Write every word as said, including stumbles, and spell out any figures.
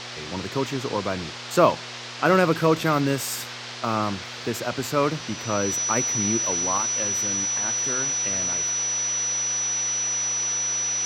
one of the coaches or by me. So I don't have a coach on this um, this episode because I commute a lot as an actor, and I